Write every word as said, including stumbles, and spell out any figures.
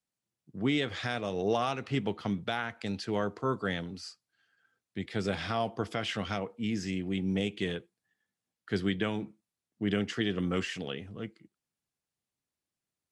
we have had a lot of people come back into our programs because of how professional, how easy we make it, because we don't we don't treat it emotionally. Like,